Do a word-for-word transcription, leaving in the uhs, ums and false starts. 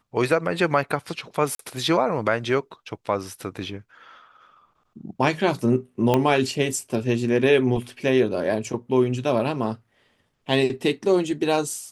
O yüzden bence Minecraft'ta çok fazla strateji var mı? Bence yok çok fazla strateji. Minecraft'ın normal şey stratejileri multiplayer'da, yani çoklu oyuncu da var ama hani tekli oyuncu biraz